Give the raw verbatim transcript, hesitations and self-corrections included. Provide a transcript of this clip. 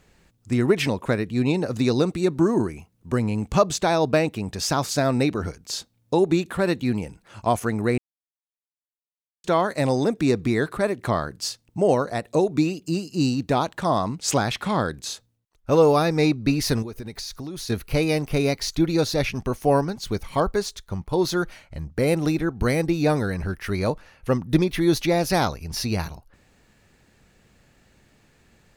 The original credit union of the Olympia Brewery, bringing pub-style banking to South Sound neighborhoods. O B Credit Union, offering Rainier Star and Olympia Beer credit cards. More at obee.com slash cards. Hello, I'm Abe Beeson with an exclusive K N K X studio session performance with harpist, composer, and bandleader Brandy Younger and her trio from Demetrius Jazz Alley in Seattle.